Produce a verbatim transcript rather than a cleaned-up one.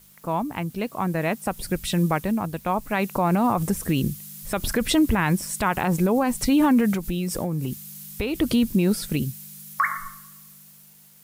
com and click on the red subscription button on the top right corner of the screen. Subscription plans start as low as three hundred rupees only. Pay to keep news free.